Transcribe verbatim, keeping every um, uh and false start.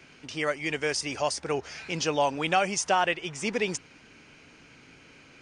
Here at University Hospital in Geelong. We know he started exhibiting